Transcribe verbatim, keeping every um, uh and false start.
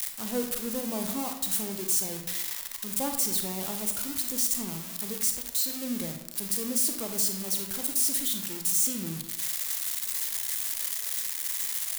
I hope with all my heart to find it so, and that is why I have come to this town and expect to linger until Mister Brotherson has recovered sufficiently to see me.